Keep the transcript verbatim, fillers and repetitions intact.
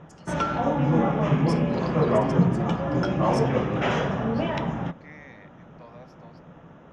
Que sí.